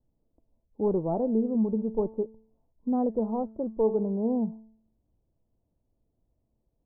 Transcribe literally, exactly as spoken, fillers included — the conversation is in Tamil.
ஒரு வாரம் லீவு முடிஞ்சு போச்சு. நாளைக்கு ஹாஸ்டல் போகணுமே.